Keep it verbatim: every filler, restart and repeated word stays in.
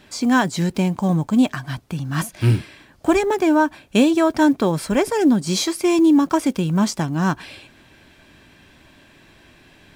しが重点項目に上がっています、うん、これまでは営業担当それぞれの自主性に任せていましたが、